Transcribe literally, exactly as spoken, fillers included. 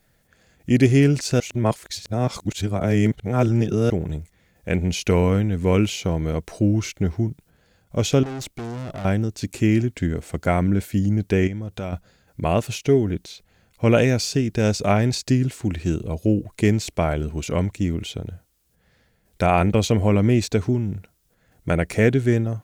I det hele taget marfksnarkusira aim al nedadroning af den støjende, voldsomme og prustende hund, og således bedre egnet til kæledyr for gamle, fine damer, der, meget forståeligt, holder af at se deres egen stilfuldhed og ro genspejlet hos omgivelserne. Der er andre, som holder mest af hunden. Man er kattevenner,